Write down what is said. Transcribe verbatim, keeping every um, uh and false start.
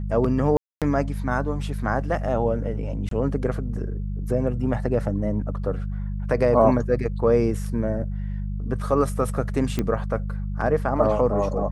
او ان هو لازم اجي في ميعاد وامشي في ميعاد. لا، هو يعني شغلانه الجرافيك ديزاينر دي محتاجه فنان اكتر، محتاجه يكون اه مزاجك كويس، ما بتخلص تاسكك تمشي براحتك، عارف، اه عمل حر اه شويه. اه